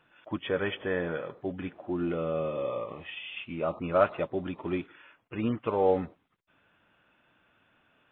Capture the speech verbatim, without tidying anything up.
cucerește publicul și admirația publicului printr-o